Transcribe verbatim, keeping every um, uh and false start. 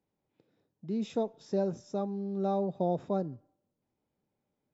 this shop sells Sam Lau Hor Fun